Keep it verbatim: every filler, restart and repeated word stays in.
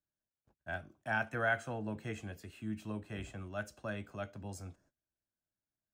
at, at their actual location. It's a huge location. Let's Play Collectibles and